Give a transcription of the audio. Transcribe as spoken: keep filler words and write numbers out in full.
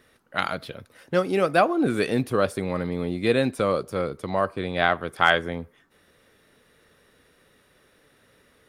Gotcha. No, you know, that one is an interesting one. I mean, when you get into to, to marketing, advertising,